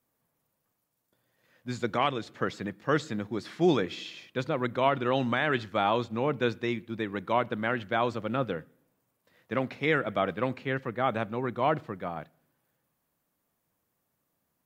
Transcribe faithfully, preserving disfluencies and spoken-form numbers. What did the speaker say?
This is a godless person, a person who is foolish, does not regard their own marriage vows, nor does they do they regard the marriage vows of another. They don't care about it. They don't care for God. They have no regard for God.